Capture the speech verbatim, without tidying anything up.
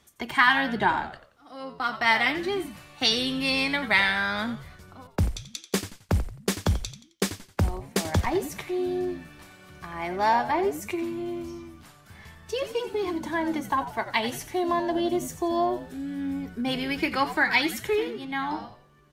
The cat or the dog? Oh, Babette, I'm just hanging around. Go for ice cream. I love ice cream. Do you think we have time to stop for ice cream on the way to school? Mm, maybe we could go for ice cream, you know?